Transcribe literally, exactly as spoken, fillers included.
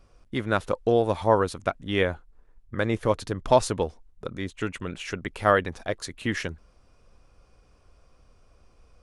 Even after all the horrors of that year, many thought it impossible that these judgments should be carried into execution.